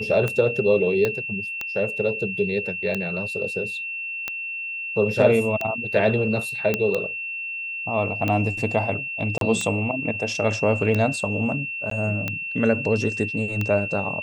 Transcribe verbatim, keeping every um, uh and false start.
مش عارف ترتب اولوياتك، ومش مش عارف ترتب دنيتك يعني على هذا الاساس. فمش طيب عارف وانا عندي بتعاني فكرة. من نفس الحاجه ولا لا. هقول لك انا عندي فكره حلوه. انت مم. بص عموما، انت اشتغل شويه فريلانس عموما، آه، اعمل لك بروجكت اتنين تلاته